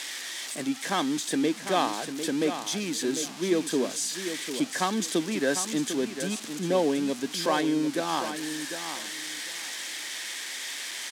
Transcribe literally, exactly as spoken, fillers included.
And he comes to make God, to make Jesus real to us. He comes to lead us into a deep knowing of the triune God.